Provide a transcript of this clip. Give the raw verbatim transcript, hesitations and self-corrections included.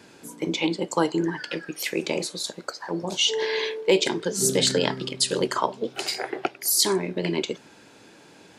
then change their clothing like every three days or so because I wash their jumpers, especially up it gets really cold. So we're going to do